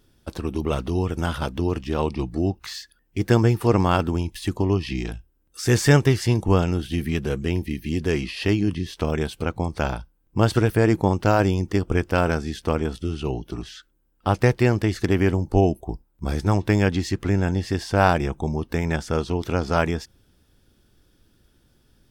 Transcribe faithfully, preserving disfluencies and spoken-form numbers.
dublador, narrador de audiobooks e também formado em psicologia. sessenta e cinco anos de vida bem vivida e cheio de histórias para contar, mas prefere contar e interpretar as histórias dos outros. Até tenta escrever um pouco, mas não tem a disciplina necessária como tem nessas outras áreas.